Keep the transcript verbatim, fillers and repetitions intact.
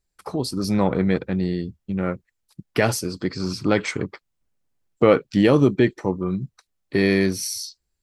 Of course, it does not emit any, you know, gases because it's electric. But the other big problem is